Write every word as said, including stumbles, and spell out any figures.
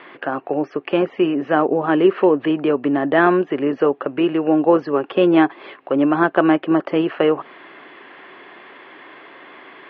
kuhusu kesi za uhalifu dhidi ya ubinadamu zilizokabili uongozi wa Kenya kwenye mahakama ya kimataifa ya